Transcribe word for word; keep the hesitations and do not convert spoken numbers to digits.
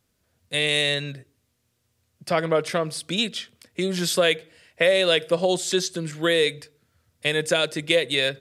and talking about Trump's speech, he was just like, hey, like the whole system's rigged and it's out to get you.